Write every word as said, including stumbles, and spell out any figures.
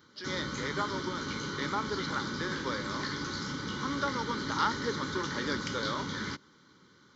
중에 네 과목은 내 마음대로 잘 안 되는 거예요. 한 과목은 나한테 전적으로 달려 있어요.